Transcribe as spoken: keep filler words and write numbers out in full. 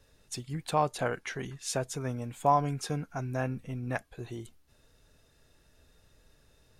to Utah Territory, settling in Farmington and then in Nephi.